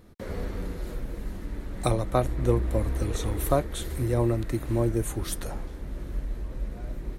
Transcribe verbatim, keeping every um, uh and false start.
A la part del port dels Alfacs hi ha un antic moll de fusta.